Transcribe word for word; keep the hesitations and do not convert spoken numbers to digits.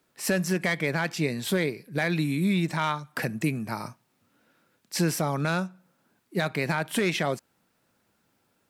甚至该给他减税来礼遇他、肯定他。至少呢，要给他最小